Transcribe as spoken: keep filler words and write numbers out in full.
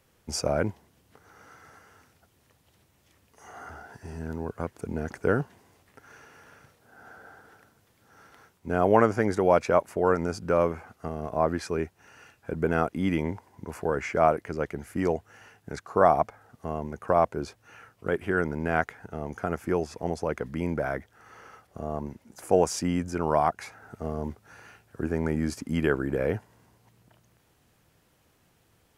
inside. And we're up the neck there. Now, one of the things to watch out for, and this dove uh, obviously had been out eating before I shot it, because I can feel his crop. Um, the crop is right here in the neck, um, kind of feels almost like a bean bag. Um, it's full of seeds and rocks, um, everything they use to eat every day.